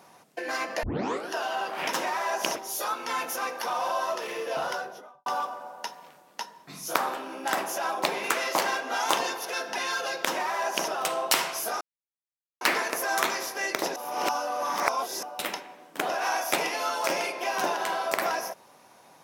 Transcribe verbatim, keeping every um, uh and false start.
Some nights I call it a draw. Some nights I wish that my lips could build a castle. Some nights I wish they just fall off. But I still wake up. I